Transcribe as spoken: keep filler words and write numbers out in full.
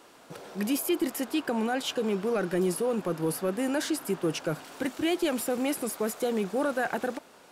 К десяти тридцати коммунальщиками был организован подвоз воды на шести точках. Предприятием совместно с властями города отрабатывали